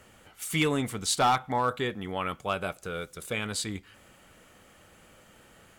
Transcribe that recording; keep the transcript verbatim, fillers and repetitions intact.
feeling for the stock market and you want to apply that to, to fantasy,